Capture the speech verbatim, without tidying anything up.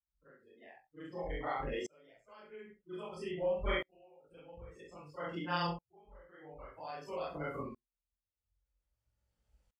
Yeah, with dropping rapidly. So yeah, Sky Blue was obviously one point four to one point six on the spreadsheet now, one point three, one point five, sort of like coming from